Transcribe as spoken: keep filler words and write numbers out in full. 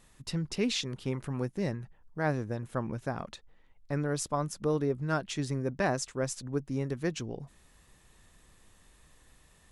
Temptation came from within rather than from without, and the responsibility of not choosing the best rested with the individual.